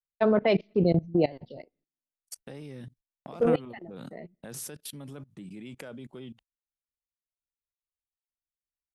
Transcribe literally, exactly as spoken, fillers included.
मोटा एक्सपीरियंस भी आ जाए। सही है। और सच मतलब डिग्री का भी कोई